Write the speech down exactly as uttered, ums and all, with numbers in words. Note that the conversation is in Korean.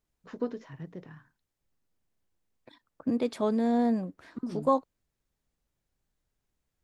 국어도 잘하더라. 근데 저는 음, 국어